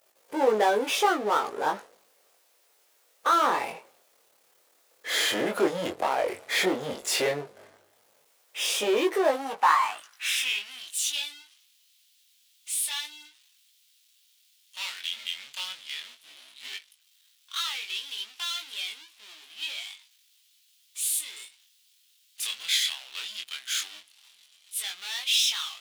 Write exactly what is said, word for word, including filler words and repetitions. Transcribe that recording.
不能上网了。二，十个一百是一千。十个一百是一千。三，二零零八年五月。二零零八年五月。四，怎么少了一本书？怎么少